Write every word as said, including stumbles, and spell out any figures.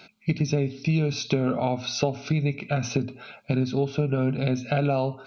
It is a thioester of sulfenic acid and is also known as allyl